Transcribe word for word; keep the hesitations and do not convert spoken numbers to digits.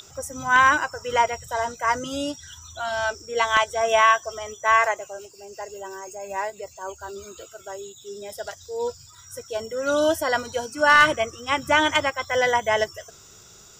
Ke semua, apabila ada kesalahan kami, uh, bilang aja ya, komentar, ada kolom komentar bilang aja ya, biar tahu kami untuk perbaikinya sobatku. Sekian dulu, salam juah-juah, dan ingat jangan ada kata lelah dalam